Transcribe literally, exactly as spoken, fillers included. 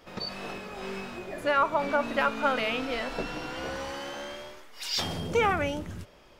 这样轰哥比较可怜一点。第二名，